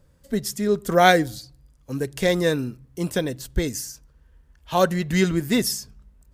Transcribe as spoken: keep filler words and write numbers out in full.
Speech still thrives on the Kenyan internet space. How do we deal with this?